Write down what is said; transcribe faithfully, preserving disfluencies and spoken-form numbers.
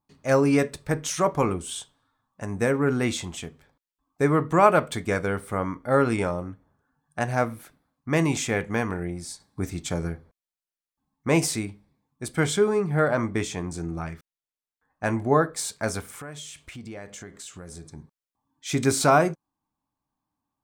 Elliot Petropoulos, and their relationship. They were brought up together from early on and have many shared memories with each other. Macy is pursuing her ambitions in life and works as a fresh pediatrics resident. She decides